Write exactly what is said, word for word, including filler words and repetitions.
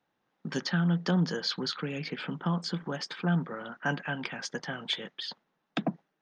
The town of Dundas was created from parts of West Flamborough and Ancaster townships.